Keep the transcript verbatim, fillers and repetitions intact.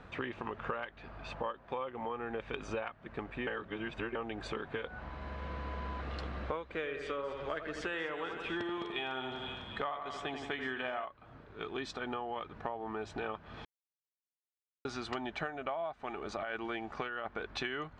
Three from a cracked spark plug. I'm wondering if it zapped the computer because there's a grounding circuit. Okay, so like I say, I went through and got this thing figured out. At least I know what the problem is now. This is when you turn it off when it was idling clear up at two.